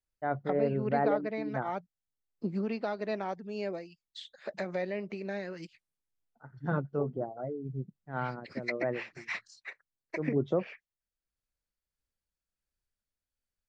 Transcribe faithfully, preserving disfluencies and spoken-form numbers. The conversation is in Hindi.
या अबे फिर यूरिक आगरेन वैलेंटीना? आद यूरिक आगरेन आदमी है भाई। वैलेंटीना है भाई। हाँ तो क्या भाई। हाँ चलो वैलेंटीना। तुम पूछो।